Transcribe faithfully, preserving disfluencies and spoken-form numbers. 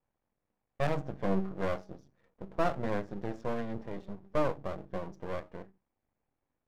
As the film progresses, the plot mirrors the disorientation felt by the film's director.